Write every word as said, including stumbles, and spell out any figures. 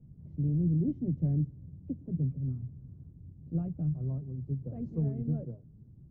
In evolutionary terms, it's the blink of an eye. Do you like that? I like what you did there. Thank you very much.